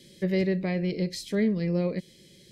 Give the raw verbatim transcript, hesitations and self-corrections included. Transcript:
motivated by the extremely low